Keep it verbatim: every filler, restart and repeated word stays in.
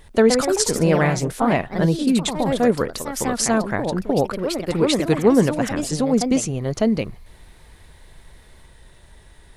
There is constantly a rousing fire, and a huge pot over it, full of sauerkraut and pork, to which the good woman of the house is always busy in attending.